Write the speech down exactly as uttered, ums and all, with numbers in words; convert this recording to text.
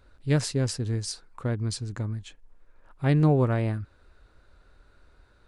Yes, yes, it is, cried Missus Gummidge. I know what I am.